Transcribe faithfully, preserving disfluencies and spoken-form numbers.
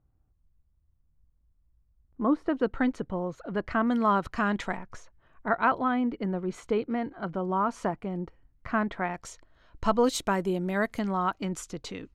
Most of the principles of the common law of contracts are outlined in the Restatement of the Law Second, Contracts, published by the American Law Institute.